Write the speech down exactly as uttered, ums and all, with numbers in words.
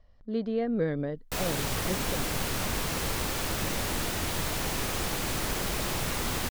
Lydia murmured "Oh, I think."